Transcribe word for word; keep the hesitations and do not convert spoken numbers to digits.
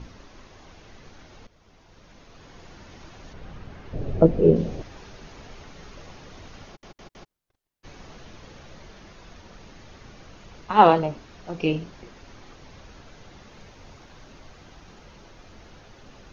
Okay. Ah, vale. Ok.